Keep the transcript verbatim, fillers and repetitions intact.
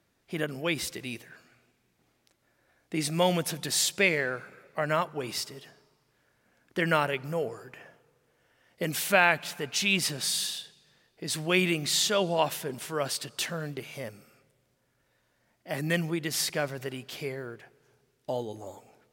He doesn't waste it either. These moments of despair are not wasted. They're not ignored. In fact, that Jesus is waiting so often for us to turn to him. And then we discover that he cared all along.